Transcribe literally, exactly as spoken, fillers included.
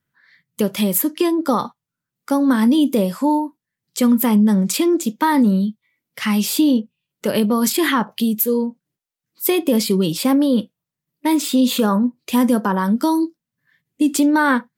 就提出警告，讲马尼地区将在两千一百年开始就会无适合居住。这就是为虾米咱时常听到别人讲，你即马